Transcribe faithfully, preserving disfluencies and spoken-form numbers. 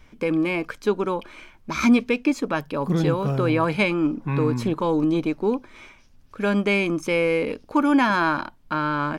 때문에 그쪽으로 많이 뺏길 수밖에 없죠. 그러니까요. 또 여행 또 음. 즐거운 일이고. 그런데 이제 코로나 아,